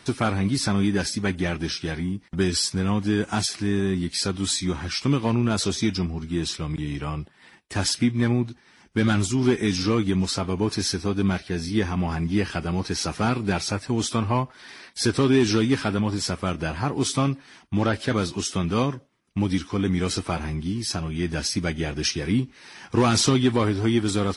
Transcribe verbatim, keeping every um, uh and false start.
فرهنگی، صنایع دستی و گردشگری به استناد اصل صد و سی و هشتم قانون اساسی جمهوری اسلامی ایران تصویب نمود به منظور اجرای مصوبات ستاد مرکزی هماهنگی خدمات سفر در سطح استانها. ستاد اجرایی خدمات سفر در هر استان مرکب از استاندار، مدیر کل میراث فرهنگی، صنایع دستی و گردشگری، رؤسای واحدهای وزارت